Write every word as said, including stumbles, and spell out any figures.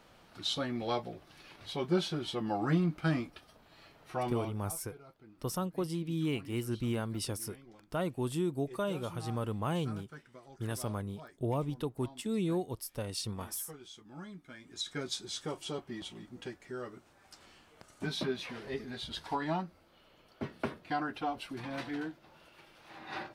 the same level. So this is a marine paint from ております。どさんこ ジービーエー ゲイズビーアンビシャスだいごじゅうごかいが始まる前に皆様にお詫びとご注意をお伝えします。This is your this is Corian countertops we have here.